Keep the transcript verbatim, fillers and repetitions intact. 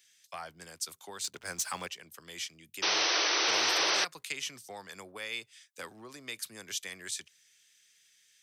five minutes. Of course, it depends how much information you give me. But you fill the application form in a way that really makes me understand your situation.